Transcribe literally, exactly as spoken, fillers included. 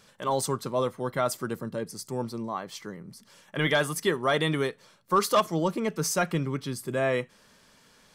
and all sorts of other forecasts for different types of storms and live streams. Anyway, guys, let's get right into it. First off, we're looking at the second, which is today.